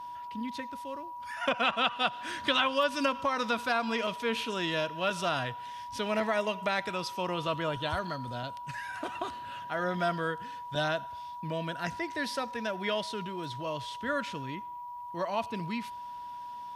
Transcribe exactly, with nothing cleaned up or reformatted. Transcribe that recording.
Can you take the photo? Because I wasn't a part of the family officially yet, was I? So whenever I look back at those photos, I'll be like, yeah, I remember that. I remember that moment. I think there's something that we also do as well spiritually, where often we